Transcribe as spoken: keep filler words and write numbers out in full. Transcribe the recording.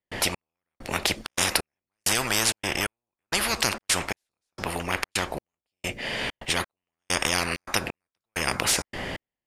aqui perto. Mas eu mesmo, eu nem vou tanto pra João Pessoa, eu vou mais pra Jacumã, porque Jacumã é a nata goiaba, sabe?